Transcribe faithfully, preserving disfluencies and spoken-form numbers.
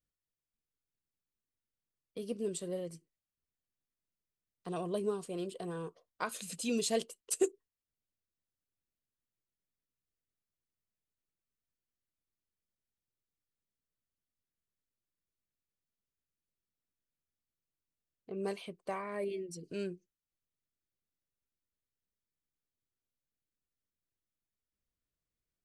ايه جبنه مشلله دي؟ انا والله ما اعرف يعني إيه، مش انا عارفه الفطير مشلتت. الملح بتاعها ينزل. امم